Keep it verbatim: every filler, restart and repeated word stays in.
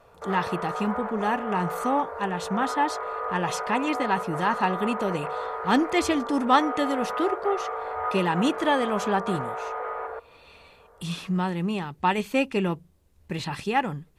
La agitación popular lanzó a las masas a las calles de la ciudad al grito de «Antes el turbante de los turcos que la mitra de los latinos». Y, madre mía, parece que lo presagiaron.